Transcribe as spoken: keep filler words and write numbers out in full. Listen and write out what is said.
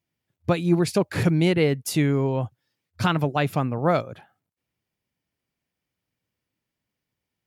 but you were still committed to kind of a life on the road.